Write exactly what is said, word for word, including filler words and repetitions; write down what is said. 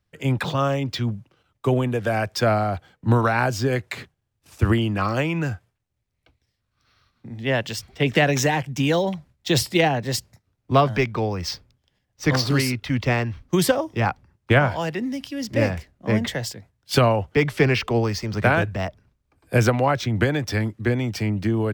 inclined to go into that uh, Mrazek three nine. Yeah, just take that exact deal. Just, yeah, just. Love uh, big goalies. six three, two ten. Husso? Yeah. Yeah. Oh, I didn't think he was big. Yeah, oh, big. Interesting. So big Finnish goalie seems like that, a good bet. As I'm watching Binnington, Binnington do a